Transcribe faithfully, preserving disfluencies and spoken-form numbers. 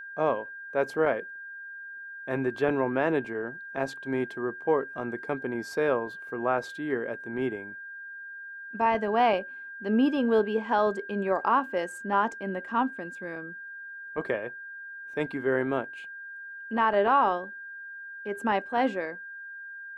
Oh, that's right. And the general manager asked me to report on the company's sales for last year at the meeting. By the way, the meeting will be held in your office, not in the conference room. Okay. Thank you very much. Not at all. It's my pleasure.